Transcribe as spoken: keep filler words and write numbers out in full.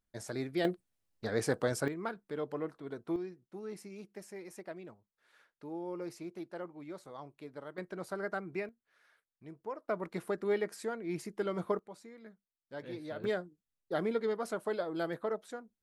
Pueden salir bien y a veces pueden salir mal, pero por lo tú, tú, tú decidiste ese, ese camino. Tú lo decidiste y estar orgulloso, aunque de repente no salga tan bien, no importa porque fue tu elección y hiciste lo mejor posible. Y, aquí, y a Eso mí, es. a, a mí lo que me pasa fue la, la mejor opción.